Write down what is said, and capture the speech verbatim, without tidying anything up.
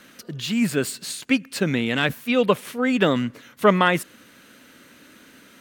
Jesus speak to me, and I feel the freedom from my